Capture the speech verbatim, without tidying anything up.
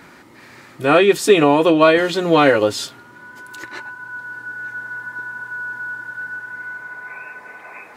Now you've seen all the wires in wireless.